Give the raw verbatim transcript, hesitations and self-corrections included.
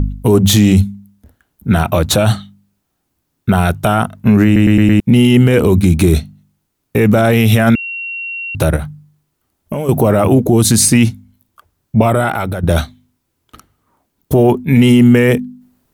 ojii na ọcha na-ata nri n'ime ogige ebe ahịhịa dara. O nwekwara ukwu osisi gbara agada kwụ n'ime